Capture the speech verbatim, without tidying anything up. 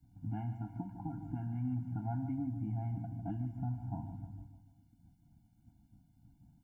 There is a food court selling surrounding behind Allison's house.